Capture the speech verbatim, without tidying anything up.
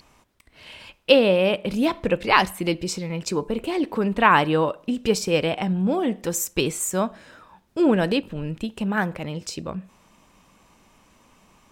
e riappropriarsi del piacere nel cibo, perché al contrario il piacere è molto spesso uno dei punti che manca nel cibo.